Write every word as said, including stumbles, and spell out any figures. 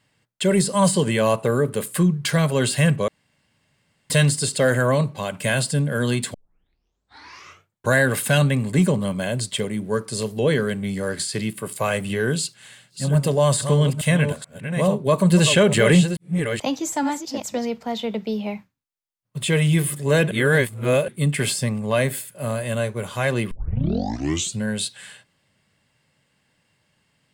Jody's also the author of the Food Traveler's Handbook. She intends to start her own podcast in early twenty twenty. Prior to founding Legal Nomads, Jody worked as a lawyer in New York City for five years and went to law school in Canada. Well, welcome to the show, Jody. Thank you so much. It's really a pleasure to be here. Well, Jody, you've led your uh, interesting life, uh, and I would highly listeners